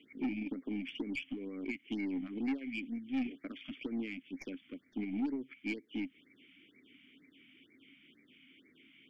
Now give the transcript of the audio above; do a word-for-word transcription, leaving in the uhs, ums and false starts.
и законом в том, что эти влияния идеи распространяются часто по всему миру, и эти